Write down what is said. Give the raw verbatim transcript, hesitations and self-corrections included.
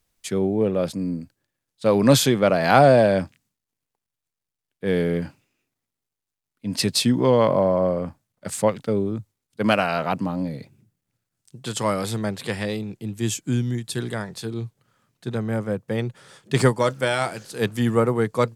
show, eller sådan, så undersøge, hvad der er af øh, initiativer og af folk derude. Dem er der ret mange af. Det tror jeg også, at man skal have en, en vis ydmyg tilgang til det der med at være et band. Det kan jo godt være, at, at vi i Runaway godt